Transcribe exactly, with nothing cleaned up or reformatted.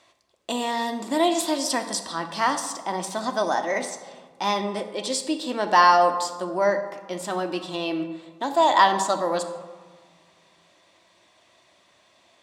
And then I decided to start this podcast, and I still have the letters, and it just became about the work in some way became, not that Adam Silver was